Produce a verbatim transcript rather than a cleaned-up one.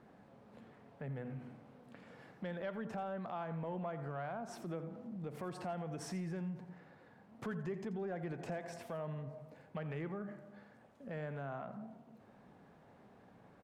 Amen. Man, every time I mow my grass for the, the first time of the season, predictably I get a text from my neighbor, and uh,